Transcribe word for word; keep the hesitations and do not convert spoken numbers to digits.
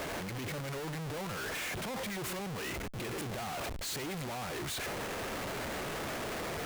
and become an organ donor. Talk to your family. Get the dot. Save lives.